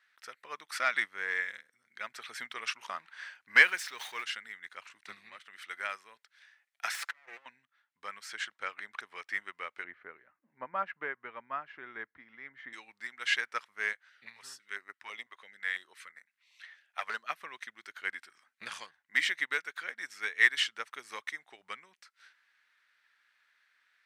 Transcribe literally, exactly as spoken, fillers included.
קצת פרדוקסלי, וגם צריך לשים אותו על השולחן. מרץ לאורך כל השנים, ניקח שוב את הדוגמה של המפלגה הזאת, עסקה המון בנושא של פערים חברתיים ובפריפריה. ממש ברמה של פעילים שיורדים לשטח ו- ו- ופועלים בכל מיני אופנים. אבל הם אף פעם לא קיבלו את הקרדיט הזה. נכון. מי שקיבל את הקרדיט זה אלה שדווקא זועקים קורבנות,